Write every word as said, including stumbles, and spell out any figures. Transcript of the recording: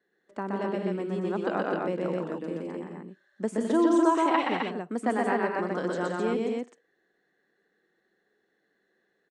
تعملها بالمدينة ما بتقعد بالبيت أو بالأوتيل يعني. بس الجو الصاحي أحلى. مثلا عندك منطقة جامبيات